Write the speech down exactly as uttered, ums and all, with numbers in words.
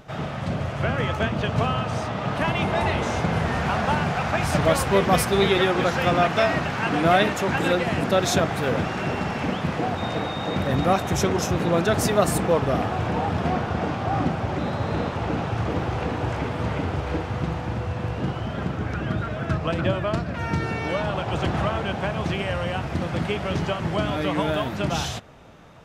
Sivasspor baskılı geliyor bu dakikalarda. Mülayim çok güzel bir kurtarış yaptı. Emrah köşe vuruşunu kullanacak Sivasspor'da. Well, it was a crowded penalty area, but the keeper's done well to hold on to that.